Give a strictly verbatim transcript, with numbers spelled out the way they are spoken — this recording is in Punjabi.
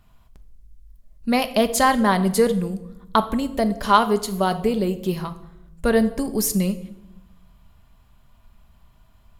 ਮੈਂ ਐੱਚ ਆਰ ਮੈਨੇਜਰ ਨੂੰ ਆਪਣੀ ਤਨਖ਼ਾਹ ਵਿੱਚ ਵਾਧੇ ਲਈ ਕਿਹਾ, ਪਰੰਤੂ ਉਸਨੇ